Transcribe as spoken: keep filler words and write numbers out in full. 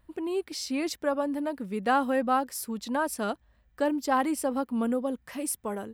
कम्पनीक शीर्ष प्रबंधनक विदा होयबाक सूचनासँ कर्मचारीसभक मनोबल खसि पड़ल।